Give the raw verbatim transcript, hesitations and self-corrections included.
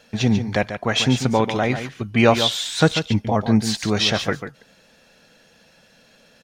imagine that questions about life would be of such importance to a shepherd.